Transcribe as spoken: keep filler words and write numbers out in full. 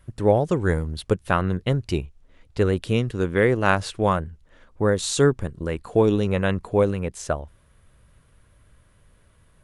through all the rooms, but found them empty, till he came to the very last one, where a serpent lay coiling and uncoiling itself.